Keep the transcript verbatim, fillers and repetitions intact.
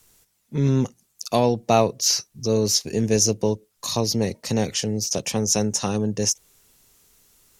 Mm, all about those invisible cosmic connections that transcend time and distance.